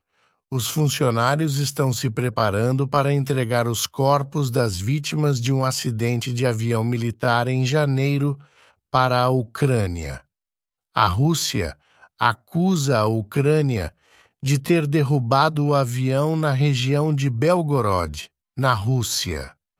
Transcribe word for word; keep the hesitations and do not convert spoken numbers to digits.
Os funcionários estão se preparando para entregar os corpos das vítimas de um acidente de avião militar em janeiro para a Ucrânia. A Rússia acusa a Ucrânia de ter derrubado o avião na região de Belgorod, na Rússia.